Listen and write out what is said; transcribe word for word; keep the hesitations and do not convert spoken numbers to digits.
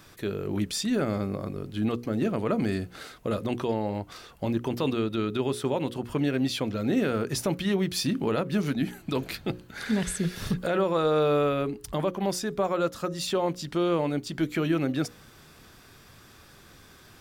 que Wipsy, hein, d'une autre manière. Voilà, mais voilà, donc on, on est content de, de, de recevoir notre première émission de l'année, euh, estampillée Wipsy. Voilà, bienvenue. Donc, merci. Alors, euh, on va commencer par la tradition un petit peu. On est un petit peu curieux, on aime bien